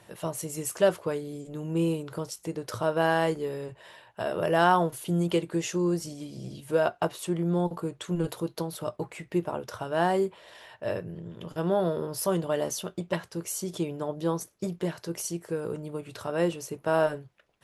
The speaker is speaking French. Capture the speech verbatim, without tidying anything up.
enfin ces esclaves quoi, ils nous met une quantité de travail, heu heu, voilà, on finit quelque chose, il il veut absolument que tout notre temps soit occupé par le travail. Hem, vraiment on sent une relation hyper toxique et une ambiance hyper toxique, heu, au niveau du travail. Je sais pas,